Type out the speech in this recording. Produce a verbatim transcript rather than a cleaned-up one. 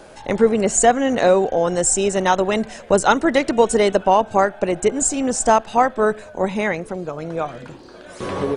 improving to seven and oh on the season. Now the wind was unpredictable today at the ballpark, but it didn't seem to stop Harper or Herring from going yard.